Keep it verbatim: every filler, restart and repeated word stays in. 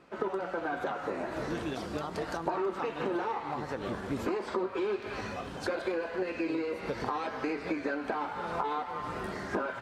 जुमला करना चाहते हैं और उसके खिलाफ देश को एक करके रखने के लिए आज देश की जनता आप